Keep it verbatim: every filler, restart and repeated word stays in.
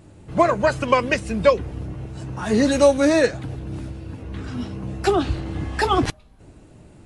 Where the rest of my missing dope? I hid it over here. Come on, come on.